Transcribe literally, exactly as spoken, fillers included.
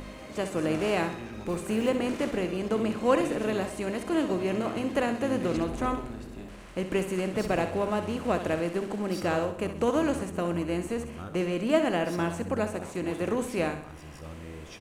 Rechazó la idea, posiblemente previendo mejores relaciones con el gobierno entrante de Donald Trump. El presidente Barack Obama dijo a través de un comunicado que todos los estadounidenses deberían alarmarse por las acciones de Rusia.